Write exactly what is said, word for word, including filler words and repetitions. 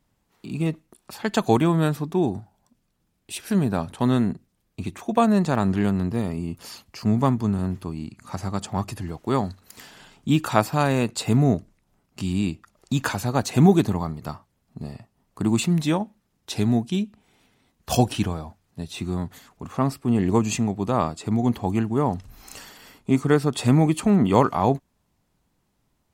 이게 살짝 어려우면서도 쉽습니다. 저는 이게 초반은 잘 안 들렸는데 이 중후반부는 또 이 가사가 정확히 들렸고요. 이 가사의 제목이 이 가사가 제목에 들어갑니다. 네. 그리고 심지어 제목이 더 길어요. 네, 지금 우리 프랑스 분이 읽어주신 것보다 제목은 더 길고요. 이 그래서 제목이 총 열아홉